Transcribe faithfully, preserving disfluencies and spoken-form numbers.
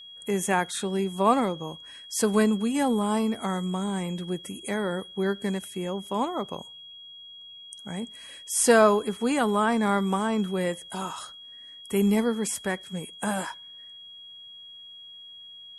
is actually vulnerable. So when we align our mind with the error, we're going to feel vulnerable, right? So if we align our mind with, oh, they never respect me, ugh,